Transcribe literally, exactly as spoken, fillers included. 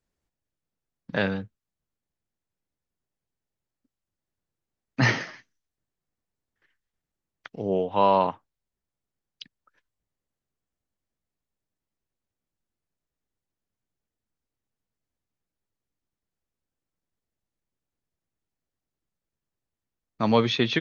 Evet. Oha. Ama bir şey